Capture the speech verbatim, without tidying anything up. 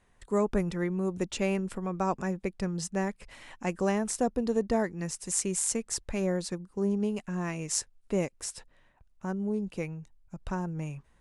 Groping to remove the chain from about my victim's neck, I glanced up into the darkness to see six pairs of gleaming eyes fixed, unwinking, upon me.